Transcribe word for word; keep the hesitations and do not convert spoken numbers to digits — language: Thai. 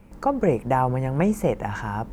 ก็เบรกดาวน์มันยังไม่เสร็จอะครับ